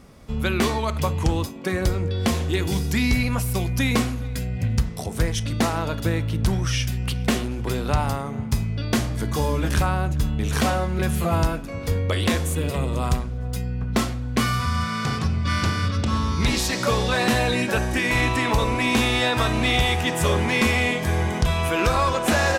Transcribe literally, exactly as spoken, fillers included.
ולא רק בכותל, יהודי מסורתי, חובש כיפה רק בקידוש, כי אין ברירה, וכל אחד נלחם לבד ביצר הרע. מי שקורא לי דתי, תימהוני, ימני, קיצוני, ולא רוצה